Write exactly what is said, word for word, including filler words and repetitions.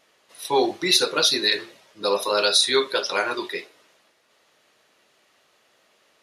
Fou vicepresident de la Federació Catalana d'Hoquei.